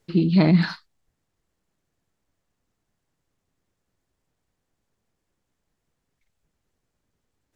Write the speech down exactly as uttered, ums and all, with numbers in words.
ही है।